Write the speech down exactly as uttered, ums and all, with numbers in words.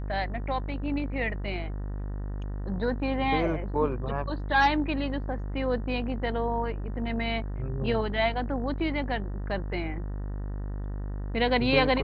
लगता है ना, टॉपिक ही नहीं छेड़ते हैं। जो चीजें बिल्कुल मैं। उस टाइम के लिए जो सस्ती होती है कि चलो इतने में ये हम्म, हो जाएगा, तो वो चीजें कर, करते हैं। फिर अगर ये अगर बिल्कुल